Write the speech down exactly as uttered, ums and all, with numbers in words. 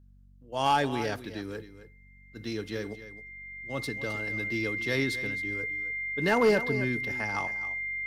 why we have to do it. The D O J wants it done, and the D O J is going to do it. But now we have to move to how.